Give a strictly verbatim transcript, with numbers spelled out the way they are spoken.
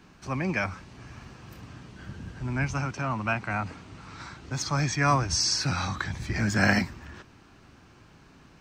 flamingo. And then there's the hotel in the background. This place, y'all, is so confusing.